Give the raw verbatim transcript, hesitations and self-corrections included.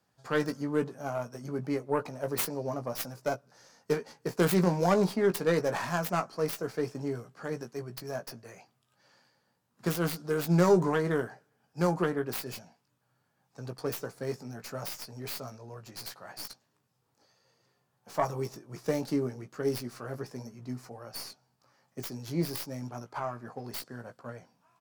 pray that you would uh, that you would be at work in every single one of us. And if that if, if there's even one here today that has not placed their faith in you, I pray that they would do that today. Because there's there's no greater, no greater decision than to place their faith and their trust in your Son, the Lord Jesus Christ. Father, we th- we thank you and we praise you for everything that you do for us. It's in Jesus' name, by the power of your Holy Spirit, I pray.